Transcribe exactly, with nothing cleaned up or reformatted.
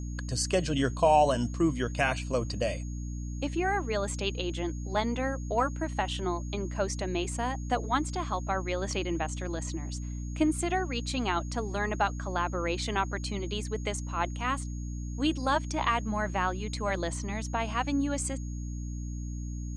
to schedule your call and prove your cash flow today. If you're a real estate agent, lender, or professional in Costa Mesa that wants to help our real estate investor listeners, consider reaching out to learn about collaboration opportunities with this podcast. We'd love to add more value to our listeners by having you assist